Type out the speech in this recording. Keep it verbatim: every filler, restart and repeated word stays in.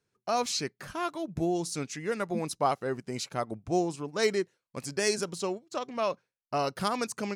of Chicago Bulls Central, your number one spot for everything Chicago Bulls related. On today's episode, we're talking about uh, comments coming